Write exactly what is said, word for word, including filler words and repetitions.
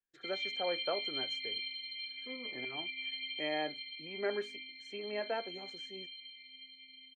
'cause that's just how I felt in that state, Mhm. you know? And he remembers see seeing me at that, but he also sees